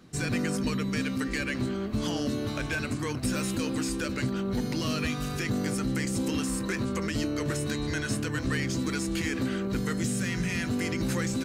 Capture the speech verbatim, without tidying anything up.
Setting is motivated for getting home. A den of grotesque overstepping, where blood ain't thick as a face full of spit from a Eucharistic minister enraged with his kid. The very same hand feeding Christ